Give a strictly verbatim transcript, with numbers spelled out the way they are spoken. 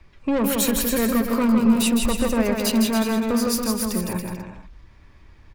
Łowczy, którego koń nosił kopyta jak ciężary, pozostał w tyle.